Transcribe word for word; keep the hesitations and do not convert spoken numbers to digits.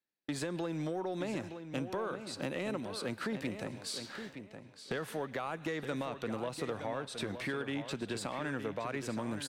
resembling mortal man, and birds, and animals, and creeping things. Therefore God gave them up in the lust of their hearts to impurity, to the dishonoring of their bodies among themselves.